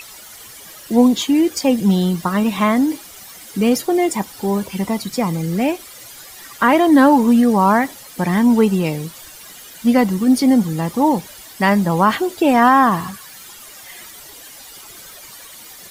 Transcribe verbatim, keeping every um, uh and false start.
Won't you take me by the hand? 내 손을 잡고 데려다 주지 않을래? I don't know who you are, but I'm with you. 네가 누군지는 몰라도 난 너와 함께야.